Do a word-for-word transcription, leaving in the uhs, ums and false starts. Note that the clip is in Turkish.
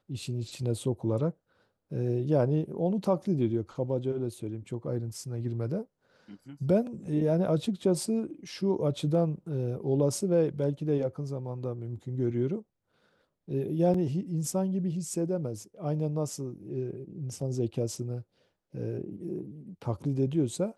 işin içine sokularak. E, yani onu taklit ediyor. Kabaca öyle söyleyeyim, çok ayrıntısına girmeden. Hı hı. Ben e, yani açıkçası şu açıdan e, olası ve belki de yakın zamanda mümkün görüyorum. E, yani hi- insan gibi hissedemez. Aynen nasıl e, insan zekasını e, e, taklit ediyorsa